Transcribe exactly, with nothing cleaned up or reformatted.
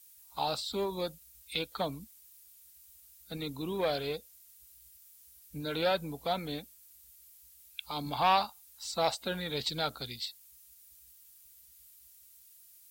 આસોવદ એકમ અને ગુરુવારે નડિયાદ મુકામે આ મહાશાસ્ત્રની રચના કરી છે.